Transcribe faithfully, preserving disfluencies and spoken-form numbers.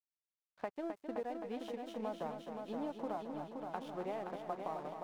Хотелось собирать вещи в чемодан, и неаккуратно, а швыряя как попало.